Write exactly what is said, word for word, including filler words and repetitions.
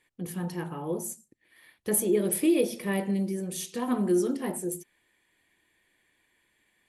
und fand heraus, dass sie ihre Fähigkeiten in diesem starren Gesundheitssystem